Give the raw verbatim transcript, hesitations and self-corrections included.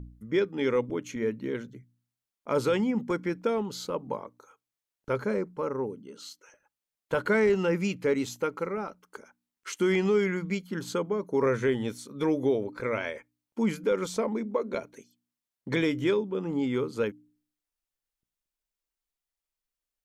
в бедной рабочей одежде, а за ним по пятам собака, такая породистая, такая на вид аристократка, что иной любитель собак, уроженец другого края, пусть даже самый богатый, глядел бы на нее завидно.